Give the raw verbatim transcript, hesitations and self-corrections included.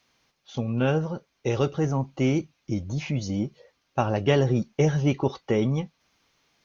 Son œuvre est représentée et diffusée par la Galerie Hervé Courtaigne.